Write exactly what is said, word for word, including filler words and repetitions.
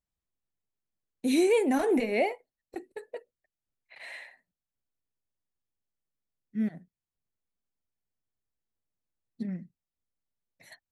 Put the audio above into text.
えー、なんで？うん。うん。